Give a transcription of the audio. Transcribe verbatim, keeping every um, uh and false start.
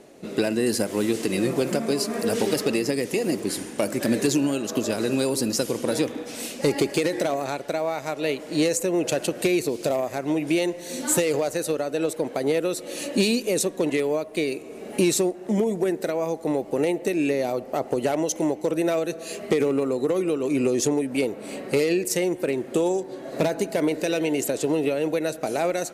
Plan de desarrollo, teniendo en cuenta pues la poca experiencia que tiene, pues prácticamente es uno de los concejales nuevos en esta corporación. El que quiere trabajar, trabajar ley. Y este muchacho, ¿qué hizo? Trabajar muy bien, se dejó asesorar de los compañeros y eso conllevó a que hizo muy buen trabajo como ponente, le apoyamos como coordinadores, pero lo logró y lo, y lo hizo muy bien. Él se enfrentó prácticamente a la administración municipal en buenas palabras.